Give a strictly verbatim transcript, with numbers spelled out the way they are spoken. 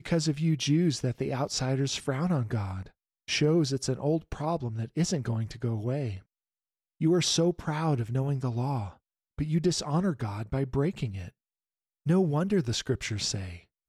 because of you Jews that the outsiders frown on God shows it's an old problem that isn't going to go away. You are so proud of knowing the law, but you dishonor God by breaking it. No wonder the scriptures say,